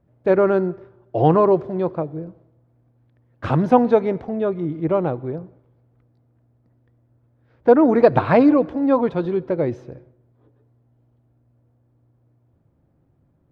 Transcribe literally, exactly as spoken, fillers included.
때로는 언어로 폭력하고요. 감성적인 폭력이 일어나고요. 때로는 우리가 나이로 폭력을 저지를 때가 있어요.